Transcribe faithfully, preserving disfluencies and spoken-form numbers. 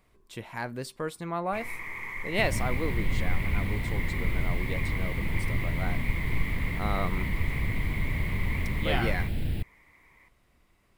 to have this person in my life, then yes, I will reach out and I will talk to them and I will get to know them and stuff like that. Um, but yeah. yeah.